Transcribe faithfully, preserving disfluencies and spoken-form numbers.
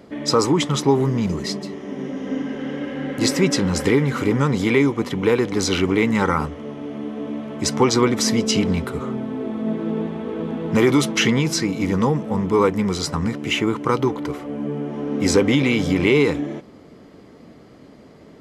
созвучно слову «милость». Действительно, с древних времен елей употребляли для заживления ран, использовали в светильниках. Наряду с пшеницей и вином он был одним из основных пищевых продуктов. Изобилие елея